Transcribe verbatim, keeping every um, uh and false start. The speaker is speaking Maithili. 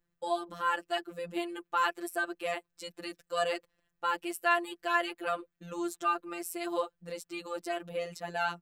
ओ भारतक विभिन्न पात्र सबकेँ चित्रित करैत पाकिस्तानी कार्यक्रम लूज टॉक मे सेहो दृष्टिगोचर भेल छलाह।